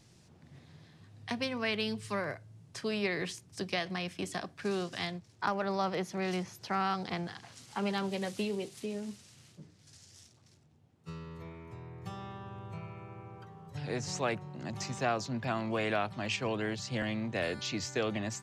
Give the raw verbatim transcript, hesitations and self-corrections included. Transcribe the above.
I've been waiting for two years to get my visa approved, and our love is really strong, and I mean, I'm gonna be with you. It's like a two thousand pound weight off my shoulders hearing that she's still gonna